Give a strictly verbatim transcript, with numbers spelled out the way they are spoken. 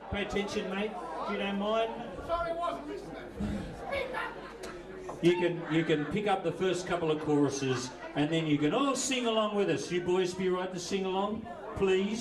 Pay attention, mate, if you don't mind. Sorry, wasn't listening. You can, you can pick up the first couple of choruses and then you can all sing along with us. You boys be right to sing along, please.